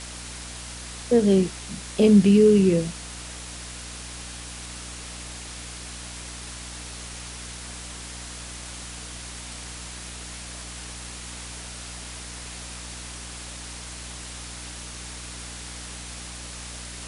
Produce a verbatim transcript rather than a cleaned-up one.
really imbue you.